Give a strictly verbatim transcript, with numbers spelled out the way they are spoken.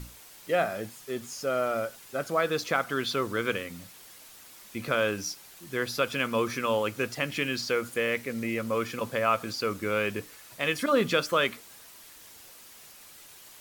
Yeah, it's it's uh, that's why this chapter is so riveting, because there's such an emotional, like the tension is so thick and the emotional payoff is so good, and it's really just like